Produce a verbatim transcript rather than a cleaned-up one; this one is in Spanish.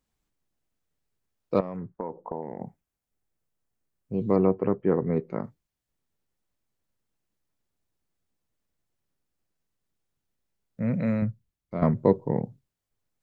Tampoco. Y va la otra piernita. Mm, mm, tampoco.